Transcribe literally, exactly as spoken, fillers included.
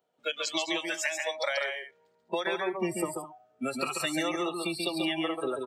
de los novios de Censon trae. Por el bautizo, nuestro Señor los hizo miembros de la